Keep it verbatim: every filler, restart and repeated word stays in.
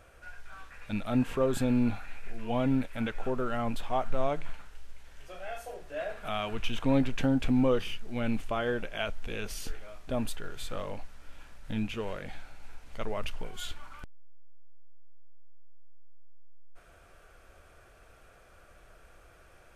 an unfrozen one and a quarter ounce hot dog, uh, which is going to turn to mush when fired at this dumpster. So enjoy. Gotta watch close.